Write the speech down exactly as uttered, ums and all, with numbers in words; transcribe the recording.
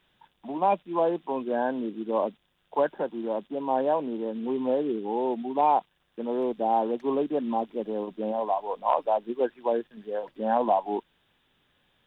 မူလစီးပွားရေးပုံစံကနေပြီးတော့ကွဲထွက်ပြီးတော့ပြင်မာရောက်နေတဲ့ငွေမဲတွေကိုမူလကျွန်တော်တို့ဒါ regulated market တွေကိုပြန်ရောက်လာဖို့เนาะဒါဈေးကွက်စီးပွားရေးစနစ်ကိုပြန်ရောက်လာဖို့